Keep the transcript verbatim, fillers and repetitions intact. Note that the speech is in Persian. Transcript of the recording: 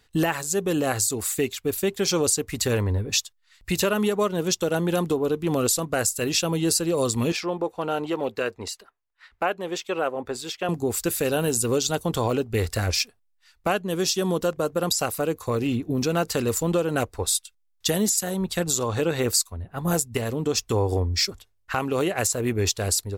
لحظه به لحظه و فکر به فکرش واسه پیتر مینوشت. پیتر هم یه بار نوشت دارم میرم دوباره بیمارستان بستریشم و یه سری آزمایش روم بکنن، یه مدت نیستم. بعد نوشت که روانپزشکم گفته فعلا ازدواج نکن تا حالت بهتر شه. بعد نوشت یه مدت بعد برم سفر کاری، اونجا نه تلفن داره نه پست. جنی سعی میکرد ظاهر رو حفظ کنه اما از درون داشت داغون میشد. حمله‌های عصبی بهش دست میداد.